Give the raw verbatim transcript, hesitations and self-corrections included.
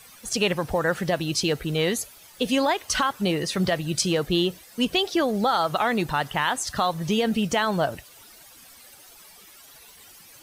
investigative reporter for W T O P News. If you like top news from W T O P, we think you'll love our new podcast called the D M V Download.